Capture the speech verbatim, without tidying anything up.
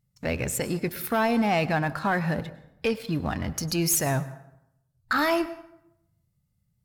Vegas said you could fry an egg on a car hood if you wanted to do so. I